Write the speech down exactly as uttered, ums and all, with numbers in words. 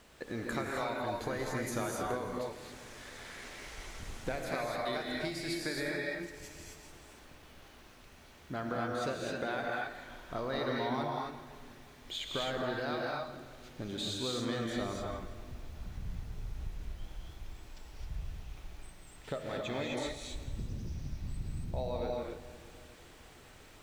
and cut it off in place inside the boat. That's how I got the pieces fit in. Remember, I'm setting it back. I laid them on, scribed it out, and just slid them in some. Cut my joints, all of it.